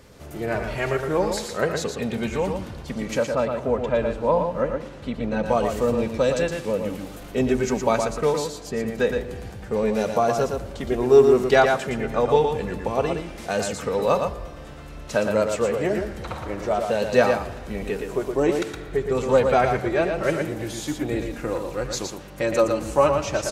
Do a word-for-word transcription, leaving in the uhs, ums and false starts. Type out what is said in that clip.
You're gonna have hammer curls, all right, so individual, keeping your chest high, core tight as well, all right, keeping that body firmly planted. You wanna do individual bicep curls, same thing. Curling that bicep, keeping a little bit of gap between your elbow and your body as you curl up. ten reps right here. You're gonna drop that down. You're gonna get a quick break, pick those right back up again, all right? You're gonna do supinated curls, right? So hands out in front, chest